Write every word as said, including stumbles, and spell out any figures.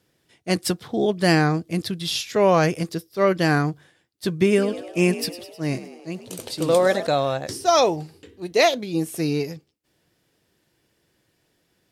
and to pull down and to destroy and to throw down, to build and to plant. Thank you, Jesus. Glory to God. So, with that being said,